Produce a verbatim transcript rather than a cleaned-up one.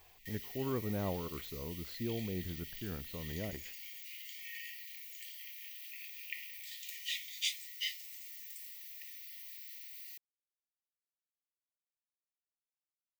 In a quarter of an hour or so, the seal made his appearance on the ice.